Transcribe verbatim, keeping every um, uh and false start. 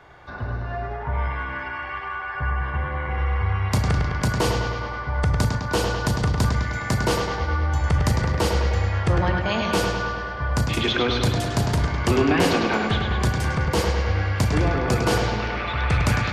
She just goes, little man sometimes.